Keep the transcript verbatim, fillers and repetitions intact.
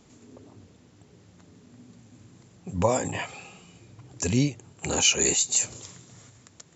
баня три на шесть